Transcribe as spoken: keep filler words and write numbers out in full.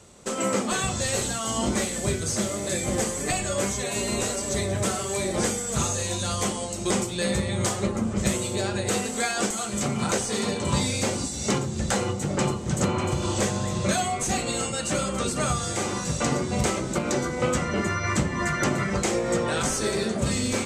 All day long, can't wait for Sunday. Ain't no chance of changing my ways. All day long, bootleg running, and you gotta hit the ground running. I said, please, don't take me on that troublous run. I said, please.